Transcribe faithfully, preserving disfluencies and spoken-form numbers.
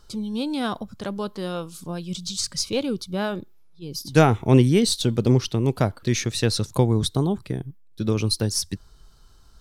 Тем не менее, опыт работы в юридической сфере у тебя есть. Да, он есть, потому что, ну как, ты еще все софтковые установки, ты должен стать специалистом.